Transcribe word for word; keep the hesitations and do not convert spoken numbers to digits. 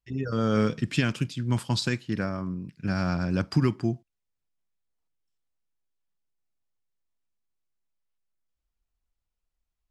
Et, euh, et puis un truc typiquement français qui est la, la, la poule au pot.